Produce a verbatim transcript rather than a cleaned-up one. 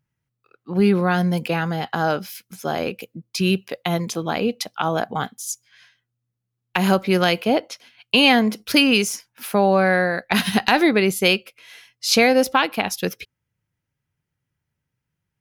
we run the gamut of like deep and light all at once. I hope you like it. And please, for everybody's sake, share this podcast with people.